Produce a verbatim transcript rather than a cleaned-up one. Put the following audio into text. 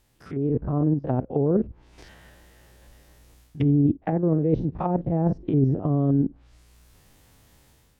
creative commons dot org. The Agro-Innovation Podcast is on